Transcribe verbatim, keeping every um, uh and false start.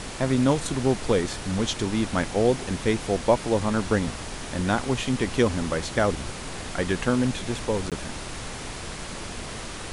Having no suitable place in which to leave my old and faithful buffalo hunter Brigham, and not wishing to kill him by scouting, I determined to dispose of him.